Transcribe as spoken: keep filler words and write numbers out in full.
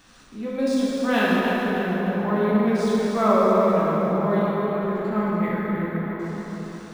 You missed a friend, you know, or you missed a foe, you know, or you wouldn't have come here, you know.